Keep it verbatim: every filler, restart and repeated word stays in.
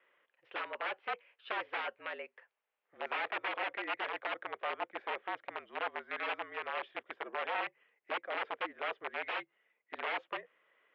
इस्लामाबाद से शहजाद मलिक। वज़ारत दाखिला के एक अहलकार के मुताबिक इस महफूज की मंजूरी वज़ीर आज़म मियां नवाज शरीफ की सरबराही में एक आला सतही इजलास में दी गई। इजलास में